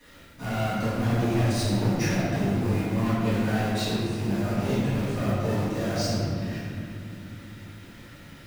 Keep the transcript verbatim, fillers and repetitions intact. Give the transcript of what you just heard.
Uh, that maybe has some good tracking where you might get an age of, you know,